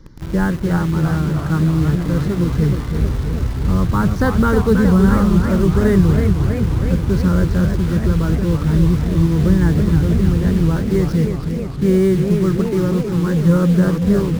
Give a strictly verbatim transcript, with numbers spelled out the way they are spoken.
ત્યારથી આ મારા કામની યાત્રા શરૂ થઈ। પાંચ સાત બાળકોથી ભણાવવાનું શરૂ કરેલું તો સાડા ચારસો જેટલા બાળકો ખાનગી સ્કૂલમાં ભણ્યા છે। સૌથી મજાની વાત એ છે કે ઝૂંપડપટ્ટીવાળો સમાજ જવાબદાર થયો